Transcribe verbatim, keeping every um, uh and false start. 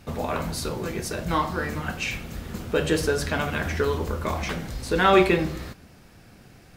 The bottom, so like I said, not very much, but just as kind of an extra little precaution. So now we can